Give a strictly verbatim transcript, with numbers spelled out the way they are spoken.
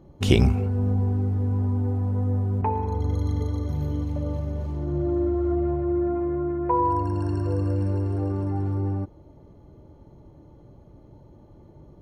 King.